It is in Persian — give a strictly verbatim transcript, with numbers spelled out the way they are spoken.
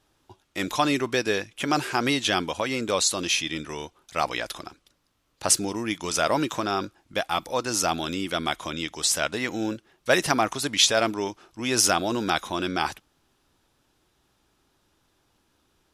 امکان این رو بده که من همه جنبه های این داستان شیرین رو روایت کنم. پس مروری گذرا میکنم به ابعاد زمانی و مکانی گسترده اون، ولی تمرکز بیشترم رو روی زمان و مکان محدود